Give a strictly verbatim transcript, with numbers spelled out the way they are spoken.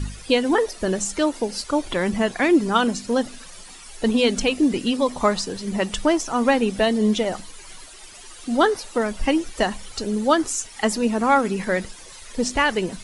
He had once been a skillful sculptor and had earned an honest living, but he had taken the evil courses and had twice already been in jail. Once for a petty theft, and once, as we had already heard, for stabbing a